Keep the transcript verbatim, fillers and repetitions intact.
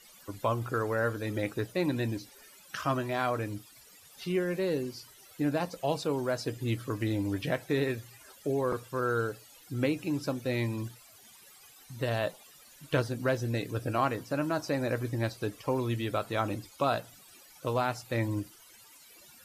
or bunker or wherever they make their thing, and then is coming out and here it is. You know, that's also a recipe for being rejected or for making something that doesn't resonate with an audience. And I'm not saying that everything has to totally be about the audience, but the last thing